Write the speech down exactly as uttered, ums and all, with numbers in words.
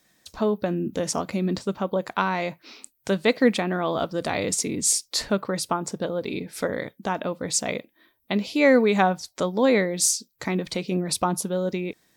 Pope and this all came into the public eye, the vicar general of the diocese took responsibility for that oversight. And here we have the lawyers kind of taking responsibility.